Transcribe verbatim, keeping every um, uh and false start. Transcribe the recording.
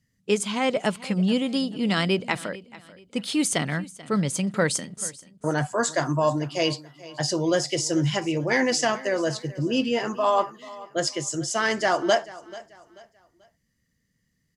is head of Community United Effort, the Q Center for Missing Persons. When I first got involved in the case, I said, well, let's get some heavy awareness out there. Let's get the media involved. Let's get some signs out. Let